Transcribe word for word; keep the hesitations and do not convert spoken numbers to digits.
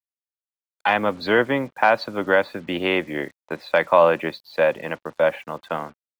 I am observing passive-aggressive behavior, the psychologist said in a professional tone.